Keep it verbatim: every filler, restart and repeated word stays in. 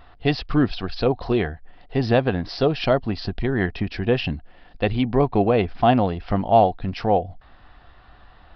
His proofs were so clear, his evidence so sharply superior to tradition, that he broke away finally from all control.